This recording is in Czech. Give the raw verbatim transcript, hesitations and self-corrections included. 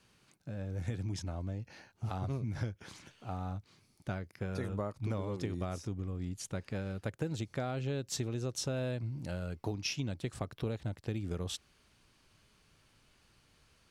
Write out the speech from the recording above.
jeden můj známý. A, a tak, těch Bartů no, bylo těch víc. Bartů bylo víc. Tak, tak ten říká, že civilizace končí na těch faktorech, na kterých vyrostl